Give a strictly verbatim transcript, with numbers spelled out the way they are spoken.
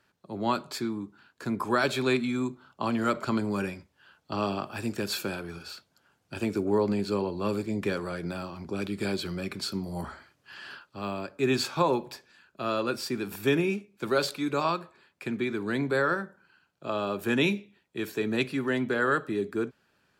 I want to congratulate you on your upcoming wedding. Uh, I think that's fabulous. I think the world needs all the love it can get right now. I'm glad you guys are making some more. Uh, it is hoped, uh, let's see, that Vinny, the rescue dog, can be the ring bearer. Uh, Vinny, if they make you ring bearer, be a good